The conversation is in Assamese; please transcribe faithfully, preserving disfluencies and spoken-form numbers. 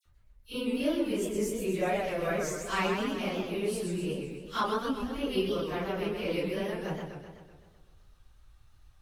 ইণ্ডিয়ান বিজনেছ লিডাৰ এৱাৰ্ডছ আই ডি এল এৰ জুৰীয়ে সাময়িকভাৱে এই বঁটাৰ বাবে তেলেংগানা